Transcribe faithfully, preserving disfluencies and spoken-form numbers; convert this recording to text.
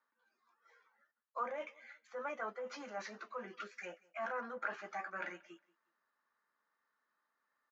Horrek zenbait hautetsi lasaituko lituzke, erran du prefetak berriki.